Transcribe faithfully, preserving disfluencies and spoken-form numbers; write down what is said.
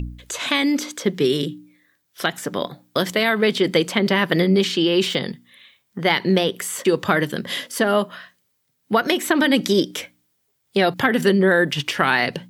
tend to be flexible. If they are rigid, they tend to have an initiation that makes you a part of them. So what makes someone a geek? You know, part of the nerd tribe.